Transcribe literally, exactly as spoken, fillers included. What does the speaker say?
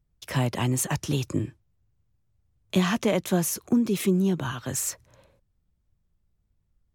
eines Athleten. Er hatte etwas Undefinierbares.